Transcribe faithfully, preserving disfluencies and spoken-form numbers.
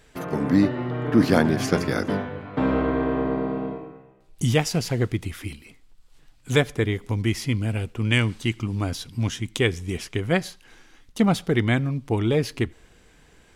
Εκπομπή του Γιάννη Ευσταθιάδη. Γεια σας αγαπητοί φίλοι. Δεύτερη εκπομπή σήμερα του νέου κύκλου μας μουσικές διασκευές και μας περιμένουν πολλές και